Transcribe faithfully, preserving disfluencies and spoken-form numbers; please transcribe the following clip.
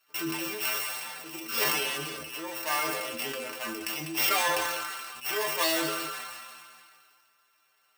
zero five and zero five.